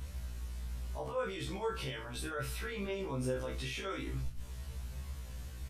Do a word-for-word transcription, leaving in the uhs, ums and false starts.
Although I've used more cameras, there are three main ones that I'd like to show you.